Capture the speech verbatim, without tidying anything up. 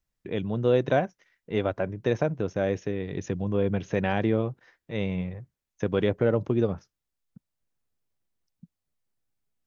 el mundo detrás es bastante interesante, o sea, ese, ese mundo de mercenarios eh, se podría explorar un poquito más.